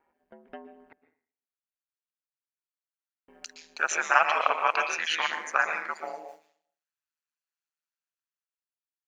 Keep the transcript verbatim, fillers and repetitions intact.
Der Senator erwartet Sie schon in seinem Büro.